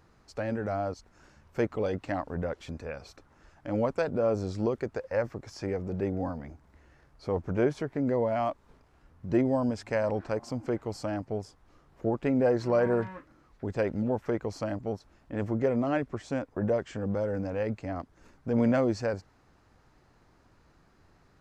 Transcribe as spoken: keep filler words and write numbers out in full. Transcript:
standardized fecal egg count reduction test. And what that does is look at the efficacy of the deworming. So a producer can go out, deworm his cattle, take some fecal samples. fourteen days later, we take more fecal samples. And if we get a ninety percent reduction or better in that egg count, then we know he's had